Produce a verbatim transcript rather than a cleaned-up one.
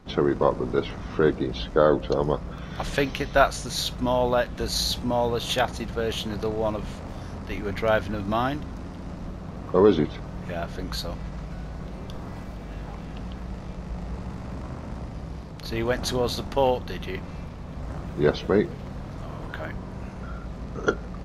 So we bought with this frigging scout armor. I think it, that's the smaller, the smaller chassis version of the one of that you were driving of mine. Oh, is it? Yeah, I think so. So you went towards the port, did you? Yes, mate. Okay.